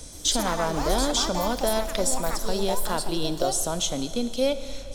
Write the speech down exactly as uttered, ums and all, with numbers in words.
شنونده، شما در قسمت‌های قبلی این داستان شنیدین که